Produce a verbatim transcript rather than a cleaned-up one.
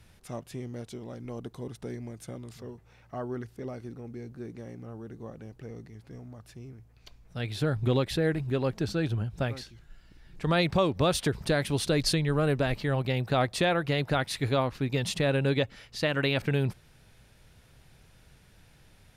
top ten matchup like North Dakota State and Montana. So I really feel like it's going to be a good game, and I really go out there and play against them on my team. Thank you, sir. Good luck Saturday. Good luck this season, man. Thanks. Thank you. Tremaine Pope, Buster, Jacksonville State senior running back here on Gamecock Chatter. Gamecocks kick off against Chattanooga Saturday afternoon.